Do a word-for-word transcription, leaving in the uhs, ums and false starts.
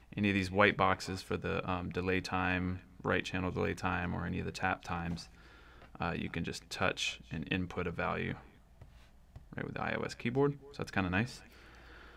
any of these white boxes for the um, delay time, right channel delay time, or any of the tap times, uh, you can just touch and input a value right with the iOS keyboard. So that's kind of nice.